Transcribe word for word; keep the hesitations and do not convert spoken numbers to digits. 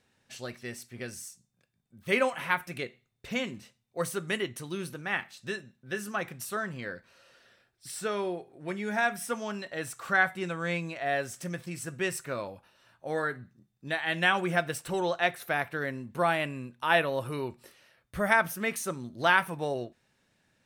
like this because they don't have to get pinned or submitted to lose the match. This, this is my concern here. So when you have someone as crafty in the ring as Timothy Sabisco, or and now we have this total X factor in Brian Idol, who perhaps makes some laughable